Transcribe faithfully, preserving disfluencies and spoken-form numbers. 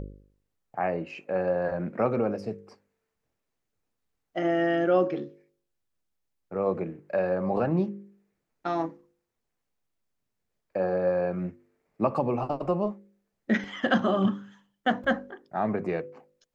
عايش. آم، راجل ولا ست؟ آه راجل. راجل. آه، مغني؟ اه. آم، لقب الهضبة؟ اه. عمرو دياب.